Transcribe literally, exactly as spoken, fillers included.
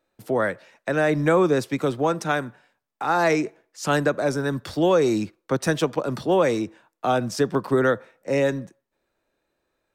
for it. And I know this because one time I signed up as an employee, potential employee on ZipRecruiter, and